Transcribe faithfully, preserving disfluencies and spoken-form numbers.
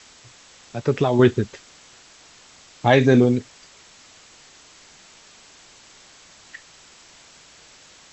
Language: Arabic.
هتطلع worth it. عايزه لون